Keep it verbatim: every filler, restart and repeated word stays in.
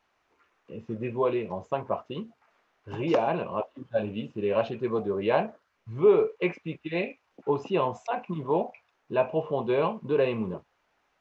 et c'est dévoilé en cinq parties. Rial, Rachid Halevi, c'est les Rachetevot de Rial, veut expliquer aussi en cinq niveaux la profondeur de la Emouna.